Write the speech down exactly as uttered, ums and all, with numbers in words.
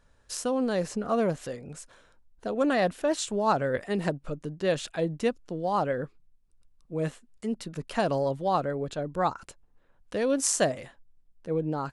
so nice and other things, that when I had fetched water and had put the dish, I dipped the water with into the kettle of water which I brought. They would say, they would knock